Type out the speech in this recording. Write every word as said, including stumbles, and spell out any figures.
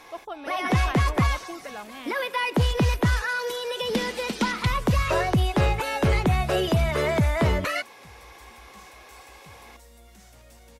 ก็คนไม่ได้ใช้เขาก็พูดไปแล้วไง